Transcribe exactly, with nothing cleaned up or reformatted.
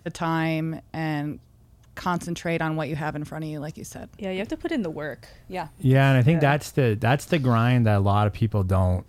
the time and concentrate on what you have in front of you, like you said. Yeah, you have to put in the work. Yeah. Yeah, and I think yeah. that's the that's the grind that a lot of people don't